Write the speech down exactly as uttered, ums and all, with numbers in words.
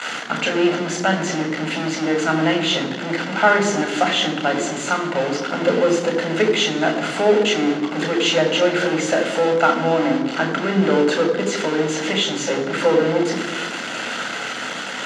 After leaving Spencer in a confusing examination and comparison of fashion plates and samples, and that was the conviction that the fortune with which she had joyfully set forth that morning had dwindled to a pitiful insufficiency before the multi